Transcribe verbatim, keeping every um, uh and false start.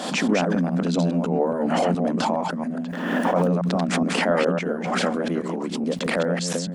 rapping on his own door and holding him talking on it while I looked on from the carriage or whatever vehicle we can get to carry us there.